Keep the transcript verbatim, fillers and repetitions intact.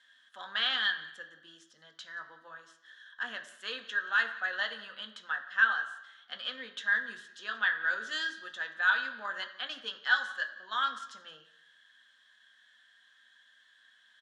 "Foeman," said the beast in a terrible voice, "I have saved your life by letting you into my palace, and in return you steal my roses, which I value more than anything else that belongs to me."